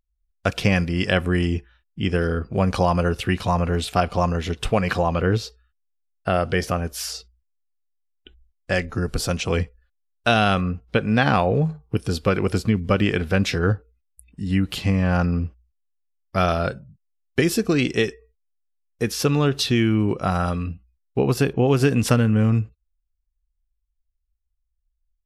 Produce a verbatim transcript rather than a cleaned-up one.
a candy every either one kilometer, three kilometers, five kilometers, or twenty kilometers, uh, based on its egg group, essentially. Um, but now with this buddy, with this new buddy adventure, you can, uh, basically it, it's similar to, um, what was it? What was it in Sun and Moon?